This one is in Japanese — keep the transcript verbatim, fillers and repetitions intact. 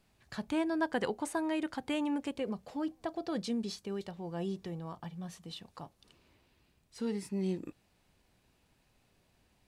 家庭の中でお子さんがいる家庭に向けて、まあ、こういったことを準備しておいた方がいいというのはありますでしょうか？そうですね、